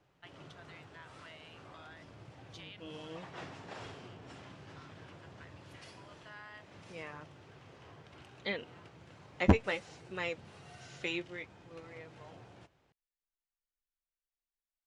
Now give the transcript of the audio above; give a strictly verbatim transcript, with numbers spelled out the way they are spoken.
like each other in that way, but Jay and mm-hmm. Wolf um, is a prime example of that. Yeah. And I think my my favorite Gloria moment